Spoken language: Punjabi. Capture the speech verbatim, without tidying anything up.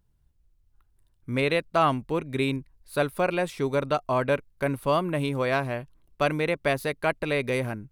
ਮੇਰੇ ਧਾਮਪੁਰ ਗ੍ਰੀਨ ਸਲਫਰਲੈੱਸ ਸ਼ੂਗਰ ਦਾ ਆਰਡਰ ਕਨਫਰਮ ਨਹੀਂ ਹੋਇਆ ਹੈ ਪਰ ਮੇਰੇ ਪੈਸੇ ਕੱਟ ਲਏ ਗਏ ਹਨ।